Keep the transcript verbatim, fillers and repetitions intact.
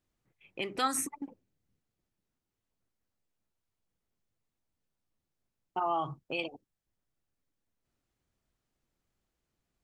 Entonces, no, era